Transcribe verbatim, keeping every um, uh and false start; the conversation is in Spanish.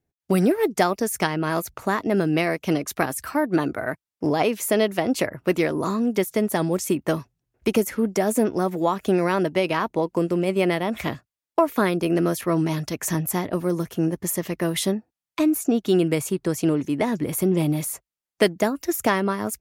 When you're a Delta SkyMiles Platinum American Express card member, life's an adventure with your long-distance amorcito. Because who doesn't love walking around the Big Apple con tu media naranja? Or finding the most romantic sunset overlooking the Pacific Ocean? And sneaking in besitos inolvidables in Venice. The Delta SkyMiles